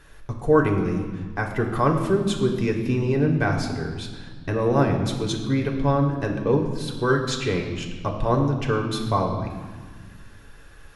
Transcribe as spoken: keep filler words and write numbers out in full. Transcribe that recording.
Accordingly, after conference with the Athenian ambassadors, an alliance was agreed upon and oaths were exchanged upon the terms following.